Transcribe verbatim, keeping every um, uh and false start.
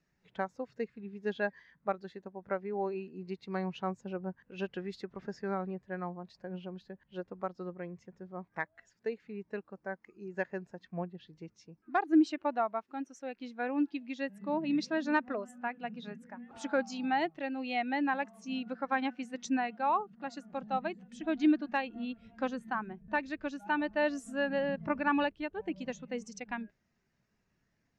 czasów. W tej chwili widzę, że bardzo się to poprawiło i, i dzieci mają szansę, żeby rzeczywiście profesjonalnie trenować. Także myślę, że to bardzo dobra inicjatywa. Tak, w tej chwili tylko tak i zachęcać młodzież i dzieci. Bardzo mi się podoba. W końcu są jakieś warunki w Giżycku i myślę, że na plus, tak, dla Giżycka. Przychodzimy, trenujemy na lekcji wychowania fizycznego w klasie sportowej. Przychodzimy tutaj i korzystamy. Także korzystamy też z programu lekkiej atletyki też tutaj z dzieciakami.